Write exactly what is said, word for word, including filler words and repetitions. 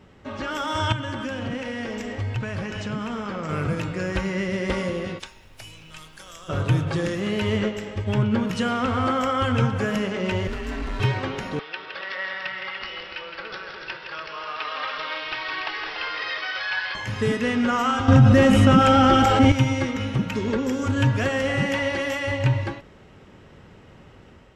जान गए पहचान गए हर जय ओनू जान गए तेरे नाल दे साथी दूर गए।